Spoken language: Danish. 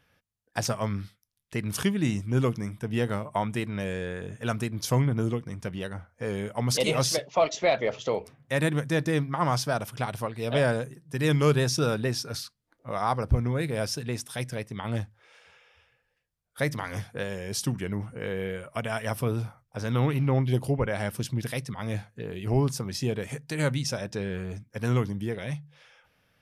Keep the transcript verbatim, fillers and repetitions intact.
altså om det er den frivillige nedlukning, der virker, og om det er den, øh, eller om det er den tvungne nedlukning, der virker. Øh, og måske ja, det er også, svært, folk svært ved at forstå. Ja, det er, det, er, det er meget, meget svært at forklare til folk. Jeg ja. ved, det er noget af det, jeg sidder og læser og, og arbejder på nu, ikke? Jeg har læst rigtig, rigtig mange, rigtig mange øh, studier nu, øh, og der jeg har fået, altså i nogle af de der grupper, der har jeg fået smidt rigtig mange øh, i hovedet, som vi siger, at det, det her viser, at, øh, at nedlukningen virker, ikke?